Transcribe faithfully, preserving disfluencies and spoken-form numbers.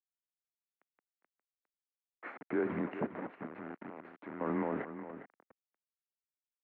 В пятницу ноль ноль